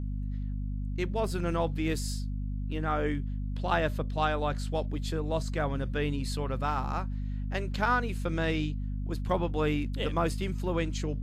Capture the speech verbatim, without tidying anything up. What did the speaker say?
it wasn't an obvious, you know, player for player like swap, which Losco and Abini sort of are. And Carney, for me, was probably yeah. the most influential